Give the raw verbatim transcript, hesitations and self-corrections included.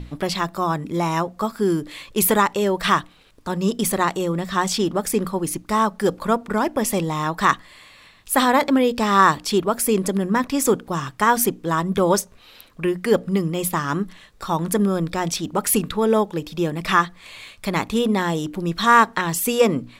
ประชากรแล้วก็คืออิสราเอลค่ะตอนนี้อิสราเอลนะคะฉีดวัคซีนโควิด สิบเก้า เกือบครบ ร้อยเปอร์เซ็นต์ แล้วค่ะสหรัฐอเมริกาฉีดวัคซีนจำนวนมากที่สุดกว่าเก้าสิบล้านโดสหรือเกือบหนึ่งในสามของจำนวนการฉีดวัคซีนทั่วโลกเลยทีเดียวนะคะขณะที่ในภูมิภาคอาเซียน